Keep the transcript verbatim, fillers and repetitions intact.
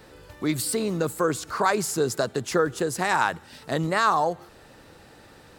We've seen the first crisis that the church has had, and now